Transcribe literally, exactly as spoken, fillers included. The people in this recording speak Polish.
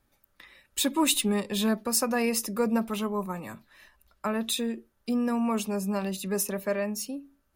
Przypuśćmy, że posada jest godna pożałowania, ale czy inną można znaleźć bez referencji?